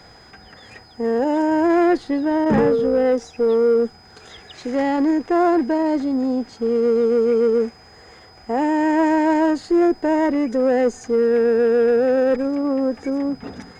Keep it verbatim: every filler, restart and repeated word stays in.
Ashvajueso, Shvanatar Bajaniche, Ashparidueso, Rutu.